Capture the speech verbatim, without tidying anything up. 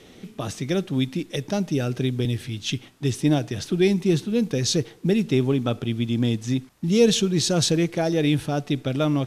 passi gratuiti e tanti altri benefici destinati a studenti e studentesse meritevoli ma privi di mezzi. Gli Air Sud di Sassari e Cagliari infatti per l'anno